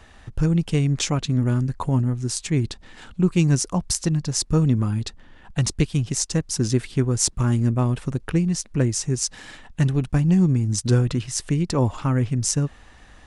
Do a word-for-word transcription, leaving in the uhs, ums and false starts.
The pony came trotting around the corner of the street, looking as obstinate as pony might, and picking his steps as if he were spying about for the cleanest places, and would by no means dirty his feet or hurry himself.